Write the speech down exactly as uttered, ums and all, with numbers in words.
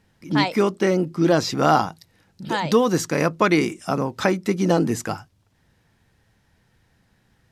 に拠点暮らしは、はい、どうですか？やっぱりあの快適なんですか？